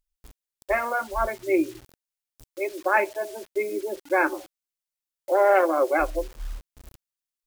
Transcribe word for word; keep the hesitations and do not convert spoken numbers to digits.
Tell them what it means. Invite them to see this drama. All are welcome.